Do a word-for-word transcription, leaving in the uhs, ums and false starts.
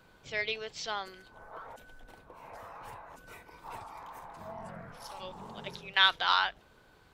thirty with some. So, like, you nab that.